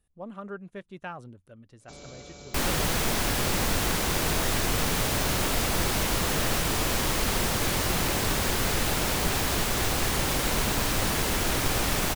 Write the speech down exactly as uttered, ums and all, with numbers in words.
one hundred fifty thousand of them, it is estimated, will